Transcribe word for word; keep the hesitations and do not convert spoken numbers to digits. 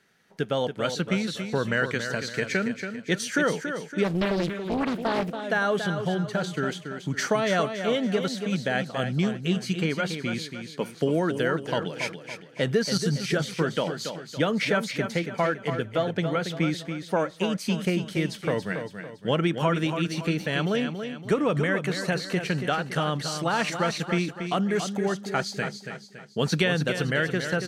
Develop, Develop recipes, recipes for America's, for America's Test, Test Kitchen? Kitchen? It's true. It's true. We have nearly forty-five thousand home testers who try out and give us feedback on new A T K recipes before they're published. And this isn't just for adults. Young chefs can take part in developing recipes for our A T K Kids program. Want to be part of the A T K family? Go to americas test kitchen dot com slash recipe underscore testing. Once again, that's americas test